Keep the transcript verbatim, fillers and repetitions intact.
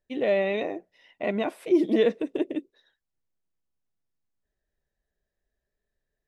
Filha é, é minha filha.